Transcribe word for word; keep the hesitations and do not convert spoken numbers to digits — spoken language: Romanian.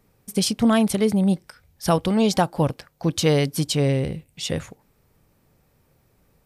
deși tu n-ai înțeles nimic sau tu nu ești de acord cu ce zice șeful.